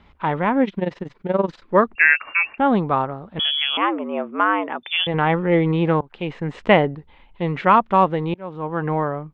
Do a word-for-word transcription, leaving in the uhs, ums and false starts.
I ravaged Missus Mills' work smelling bottle and the agony of mine up an ivory needle case instead, and dropped all the needles over Nora.